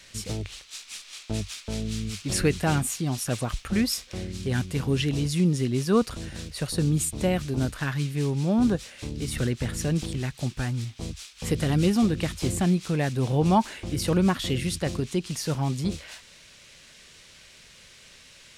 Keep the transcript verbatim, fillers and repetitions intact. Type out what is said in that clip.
Il souhaita ainsi en savoir plus et interroger les unes et les autres sur ce mystère de notre arrivée au monde et sur les personnes qui l'accompagnent. C'est à la maison de quartier Saint-Nicolas de Romans et sur le marché juste à côté qu'il se rendit